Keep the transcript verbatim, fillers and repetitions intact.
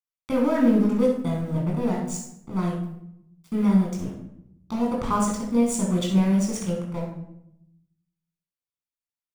They weren't even with them, nevertheless, life, humanity, all the positiveness of which Marius was capable.